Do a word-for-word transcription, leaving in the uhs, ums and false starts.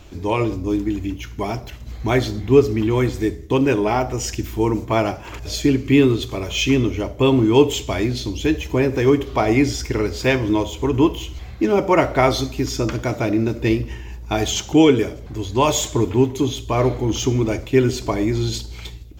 dólares em dois mil e vinte e quatro, mais de dois milhões de toneladas que foram para as Filipinas, para a China, o Japão e outros países. São cento e quarenta e oito países que recebem os nossos produtos, e não é por acaso que Santa Catarina tem a escolha dos nossos produtos para o consumo daqueles países,